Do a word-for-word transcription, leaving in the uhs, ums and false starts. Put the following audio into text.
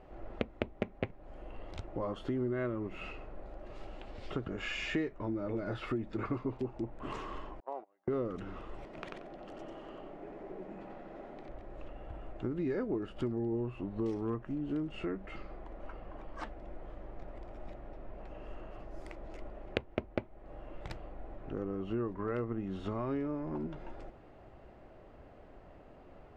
While Steven Adams took a shit on that last free throw. Oh my god. And the Edwards Timberwolves, the rookies insert. Got a Zero Gravity Zion.